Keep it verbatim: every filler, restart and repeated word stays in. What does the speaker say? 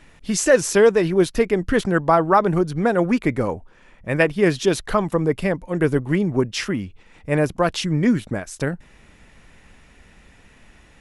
He says, sir, that he was taken prisoner by Robin Hood's men a week ago, and that he has just come from the camp under the greenwood tree, and has brought you news, master.